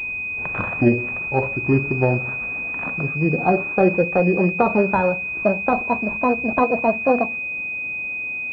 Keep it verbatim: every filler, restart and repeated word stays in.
Nee, auf die Klittenband. Dus wie de uitstekers kan die om de tas heen vouwen, zodat de tas echt bestand, bestand is tegen stroom.